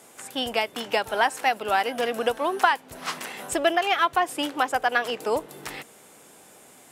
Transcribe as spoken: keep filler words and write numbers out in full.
hingga tiga belas Februari dua ribu dua puluh empat. Sebenarnya apa sih masa tenang itu?